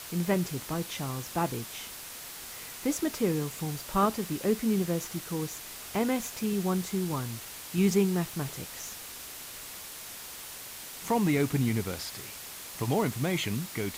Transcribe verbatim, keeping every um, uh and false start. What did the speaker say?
invented by Charles Babbage. This material forms part of the Open University course M S T one twenty-one, Using Mathematics. From the Open University. For more information, go to